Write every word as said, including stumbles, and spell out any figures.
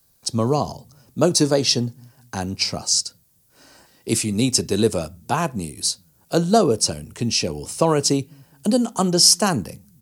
It's morale, motivation and trust. If you need to deliver bad news, a lower tone can show authority and an understanding